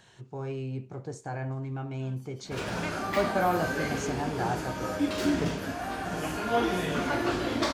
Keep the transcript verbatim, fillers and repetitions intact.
puoi protestare anonimamente, eccetera. Poi però alla fine se n'è andata perché